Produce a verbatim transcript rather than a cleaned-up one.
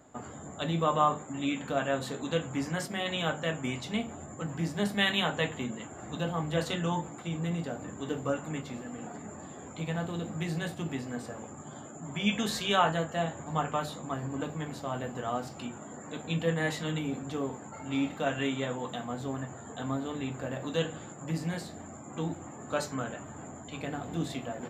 अली बाबा lead कर रहा है उसे, उधर बिजनेसमैन ही आता है बेचने और बिजनेसमैन ही आता है खरीदने। उधर हम जैसे लोग खरीदने नहीं जाते, उधर बल्क में चीज़ें मिलती हैं, ठीक है ना। तो उधर बिज़नेस टू बिज़नेस है वो। बी टू सी आ जाता है हमारे पास, हमारे मुल्क में मिसाल है दराज की, इंटरनेशनली जो लीड कर रही है वो अमेज़ोन है, अमेज़ोन लीड कर रहा है, उधर बिज़नेस टू कस्टमर है, ठीक है ना, दूसरी टाइप है।